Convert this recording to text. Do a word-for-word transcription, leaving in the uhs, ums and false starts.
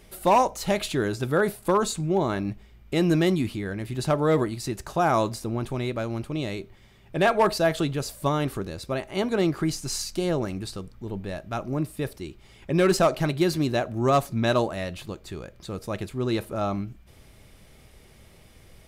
Default texture is the very first one in the menu here, and if you just hover over it, you can see it's clouds, the one twenty-eight by one twenty-eight, and that works actually just fine for this. But I am going to increase the scaling just a little bit, about one fifty, and notice how it kind of gives me that rough metal edge look to it. So it's like it's really um,